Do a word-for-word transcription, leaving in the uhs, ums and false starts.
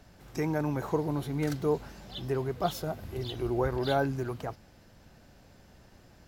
tengan un mejor conocimiento de lo que pasa en el Uruguay rural, de lo que